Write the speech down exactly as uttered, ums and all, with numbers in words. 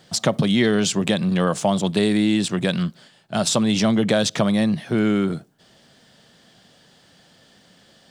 Last couple of years, we're getting your Alphonso Davies, we're getting uh, some of these younger guys coming in who